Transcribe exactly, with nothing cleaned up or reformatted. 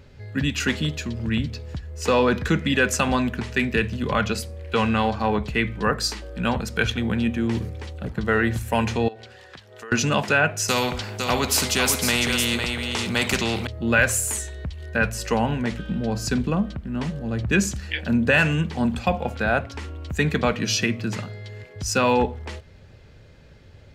really tricky to read. So it could be that someone could think that you are just don't know how a cape works, you know, especially when you do like a very frontal version of that. So, so I would suggest, I would maybe, suggest maybe make it less that strong, make it more simpler, you know, more like this. Yeah. And then on top of that, think about your shape design. So